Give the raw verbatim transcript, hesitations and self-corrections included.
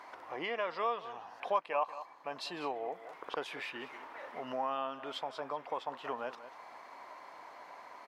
Vous voyez la jauge, trois quarts, vingt-six euros, ça suffit, au moins deux cent cinquante à trois cents kilomètres.